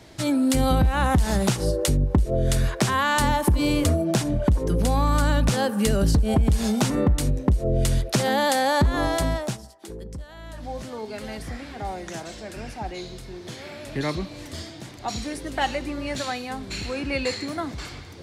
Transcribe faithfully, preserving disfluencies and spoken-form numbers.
In your eyes, I feel the warmth of your skin. Just बहुत लोग हैं, मेरे से भी खराब हो जा रहा, चढ़ रहा सारे। फिर अब अब जो इसने पहले दी हुई है दवाइयाँ वही ले लेती हूँ ना।